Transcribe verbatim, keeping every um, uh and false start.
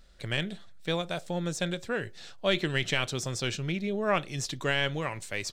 Commend, fill out that form and send it through. Or you can reach out to us on social media. We're on Instagram, we're on Facebook.